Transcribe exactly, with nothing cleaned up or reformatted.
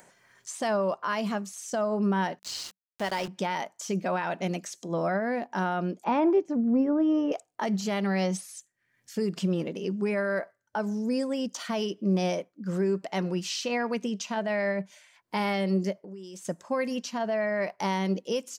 So I have so much that I get to go out and explore. Um, and it's really a generous food community. We're a really tight-knit group, and we share with each other and we support each other. And it's